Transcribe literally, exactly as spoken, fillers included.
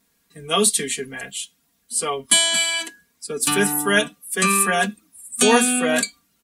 and those two should match. So, so it's fifth fret, fifth fret, fourth fret,